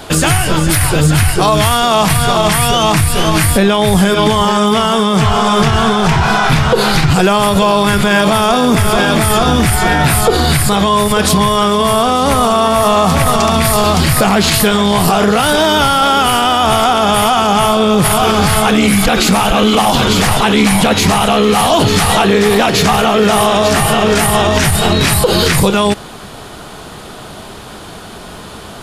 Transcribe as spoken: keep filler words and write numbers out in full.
الله الوهم هلا قوم مقام مقام شما بحشت محرم علي أكبر الله علي أكبر الله علي أكبر الله خدا